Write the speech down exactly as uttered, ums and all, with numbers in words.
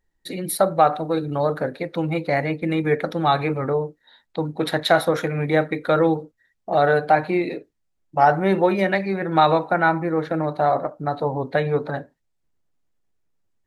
इन सब बातों को इग्नोर करके तुम्हें कह रहे हैं कि नहीं बेटा तुम आगे बढ़ो, तुम कुछ अच्छा सोशल मीडिया पे करो, और ताकि बाद में वही है ना कि फिर माँ बाप का नाम भी रोशन होता है और अपना तो होता ही होता है।